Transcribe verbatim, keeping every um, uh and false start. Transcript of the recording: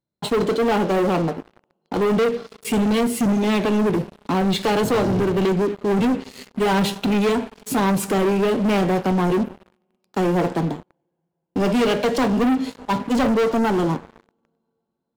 കൊടുത്തിട്ടുള്ള ആൾക്കാർ കാണുന്നത്. അതുകൊണ്ട് സിനിമയെ സിനിമയായിട്ടങ്ങ് വിടും. ആവിഷ്കാര സ്വാതന്ത്ര്യത്തിലേക്ക് ഒരു രാഷ്ട്രീയ സാംസ്കാരിക നേതാക്കന്മാരും കൈകടത്തണ്ട. നിങ്ങൾക്ക് ഇരട്ട ചങ്കും പത്ത് ചങ്കും ഒക്കെ നല്ലതാണ്.